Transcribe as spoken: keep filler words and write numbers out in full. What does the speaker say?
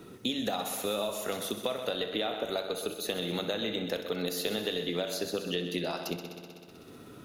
Il D A F offre un supporto L P A per la costruzione di modelli di interconnessione delle diverse sorgenti dati.